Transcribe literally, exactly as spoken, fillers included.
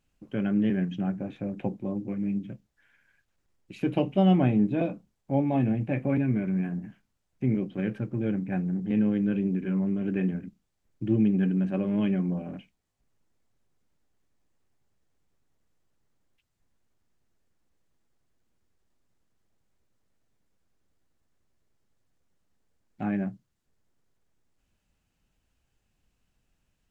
Çok da önemli değil benim için arkadaşlarla toplanıp oynayınca. İşte toplanamayınca online oyun pek oynamıyorum yani. Single player takılıyorum kendim. Yeni oyunları indiriyorum, onları deniyorum. Doom indirdim mesela, onu oynuyorum bu aralar. Aynen.